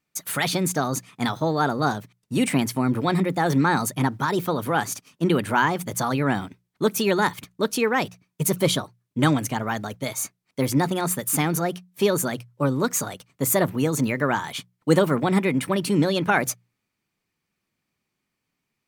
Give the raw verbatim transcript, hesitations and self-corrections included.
fresh installs, and a whole lot of love, you transformed one hundred thousand miles and a body full of rust into a drive that's all your own. Look to your left. Look to your right. It's official. No one's got a ride like this. There's nothing else that sounds like, feels like, or looks like the set of wheels in your garage. With over one hundred twenty-two million parts,